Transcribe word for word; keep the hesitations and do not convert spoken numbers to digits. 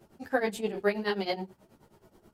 encourage you to bring them in